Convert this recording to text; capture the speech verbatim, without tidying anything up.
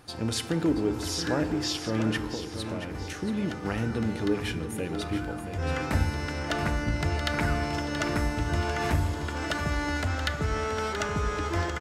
and was sprinkled with slightly strange quotes by a truly random collection of famous people.